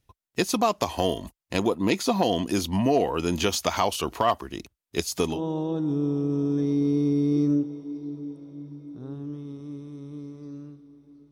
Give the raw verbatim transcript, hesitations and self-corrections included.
It's about the home, and what makes a home is more than just the house or property. It's the